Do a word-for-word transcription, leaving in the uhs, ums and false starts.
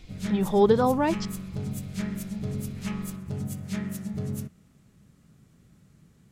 Can you hold it all right?